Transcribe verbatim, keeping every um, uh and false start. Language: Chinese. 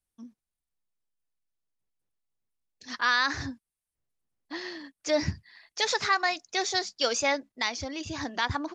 嗯啊，这就是他们，就是有些男生力气很大，他们会